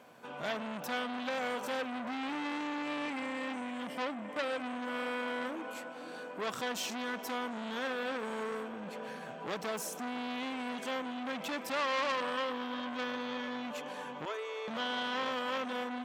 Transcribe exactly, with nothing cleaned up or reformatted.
أن تملأ قلبي حبا لك وخشية لك وتصديقا بكتابك وإيمانا